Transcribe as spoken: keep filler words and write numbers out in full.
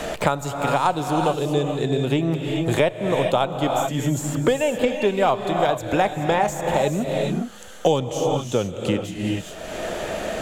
kann sich gerade so noch in den, in den Ring retten und dann gibt es diesen Spinning Kick, den, ja, den wir als Black Mass kennen und dann geht